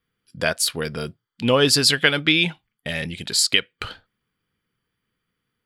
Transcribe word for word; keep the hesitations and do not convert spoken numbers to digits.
that's where the noises are going to be. And you can just skip.